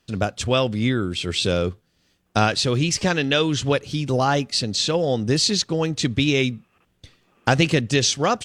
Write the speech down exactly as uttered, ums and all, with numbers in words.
in about twelve years or so. Uh, so he's kind of knows what he likes and so on. This is going to be a, I think, a disruption